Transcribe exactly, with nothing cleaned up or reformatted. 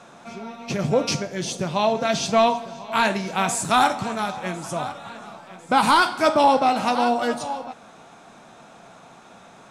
که حکم اجتهادش را علی اصغر کند امضا. به حق باب الحوائج